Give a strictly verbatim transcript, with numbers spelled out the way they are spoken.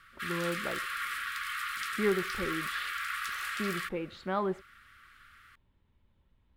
Lord, like, hear this page, see this page, smell this